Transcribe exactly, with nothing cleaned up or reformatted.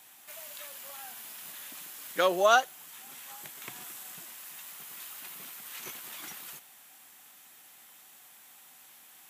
Go what?